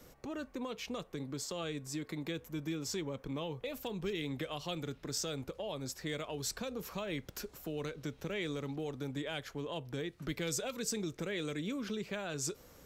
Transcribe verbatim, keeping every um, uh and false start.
pretty much nothing besides you can get the D L C weapon now. If I'm being one hundred percent honest here, I was kind of hyped for the trailer more than the actual update, because every single trailer usually has